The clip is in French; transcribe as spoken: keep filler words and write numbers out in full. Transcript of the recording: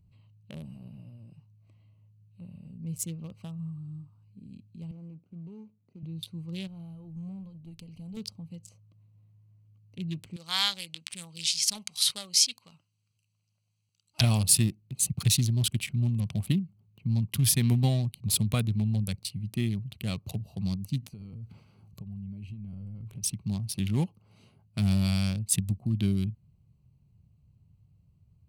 Euh, euh, mais c'est enfin, il n'y a rien de plus beau que de s'ouvrir à, au monde de quelqu'un d'autre, en fait. Et de plus rare et de plus enrichissant pour soi aussi, quoi. Alors, c'est, c'est précisément ce que tu montres dans ton film. Tu montres tous ces moments qui ne sont pas des moments d'activité, en tout cas proprement dites, euh, comme on imagine euh, classiquement un séjour. Euh, c'est beaucoup de